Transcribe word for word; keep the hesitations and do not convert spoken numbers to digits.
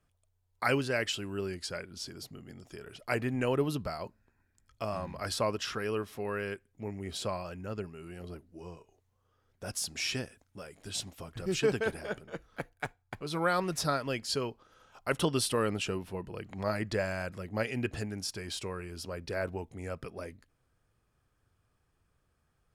I was actually really excited to see this movie in the theaters. I didn't know what it was about. Um, I saw the trailer for it when we saw another movie. I was like, whoa, that's some shit. Like, there's some fucked up shit that could happen. It was around the time, like, so I've told this story on the show before, but, like, my dad, like, my Independence Day story is my dad woke me up at, like,